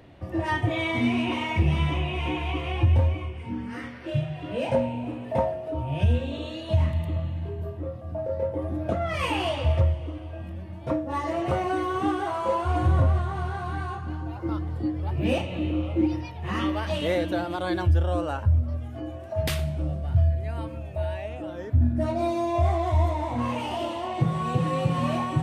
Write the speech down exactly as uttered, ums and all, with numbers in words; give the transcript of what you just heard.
Eh, jangan marahin nang jero lah.